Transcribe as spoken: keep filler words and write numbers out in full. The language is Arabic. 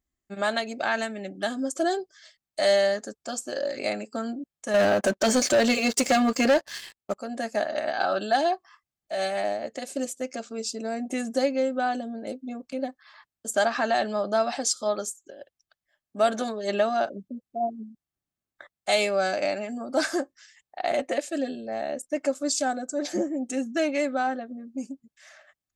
أمّا أنا أجيب أعلى من ابنها مثلًا آآ تتص يعني كنت تتصل تقول لي جِبتِ كام وكده، فكنت ك أقول لها آآ تقفل السكة في وشّي، اللي هو أنتِ إزاي جايبة أعلى من ابني وكده، بصراحة لأ الموضوع وِحِش خالص، برضه اللي هو أيوه، يعني الموضوع آآ تقفل ال السكة في وشّي على طول، أنتِ إزاي جايبة أعلى من ابني؟